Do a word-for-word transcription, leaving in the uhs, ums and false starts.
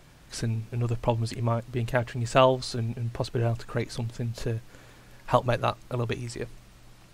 and, and other problems that you might be encountering yourselves, and, and possibly be able to create something to help make that a little bit easier.